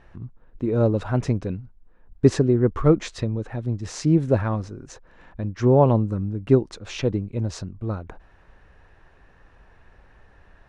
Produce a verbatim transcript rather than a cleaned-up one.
the Earl of Huntingdon, bitterly reproached him with having deceived the Houses and drawn on them the guilt of shedding innocent blood.